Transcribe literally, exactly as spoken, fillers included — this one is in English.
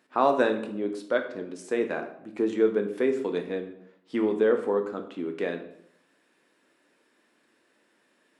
How then can you expect him to say that, because you have been faithful to him, he will therefore come to you again?